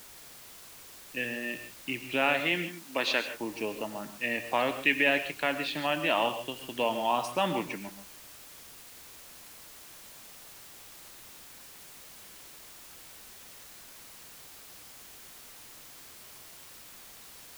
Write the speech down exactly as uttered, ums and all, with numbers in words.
Ee, İbrahim Başak Burcu o zaman. Ee, Faruk diye bir erkek kardeşim vardı ya, Ağustos'ta doğan, o Aslan Burcu mu?